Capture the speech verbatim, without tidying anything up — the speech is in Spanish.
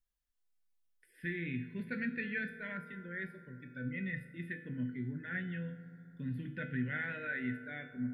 Sí, justamente yo estaba haciendo eso porque también es- hice como que un año consulta privada y estaba como